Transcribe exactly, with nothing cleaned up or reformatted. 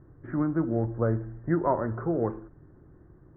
issue in the workplace, you are on course.